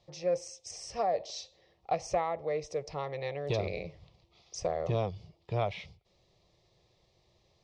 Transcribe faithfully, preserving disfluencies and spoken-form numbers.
just such a sad waste of time and energy. Yeah. So, yeah, gosh.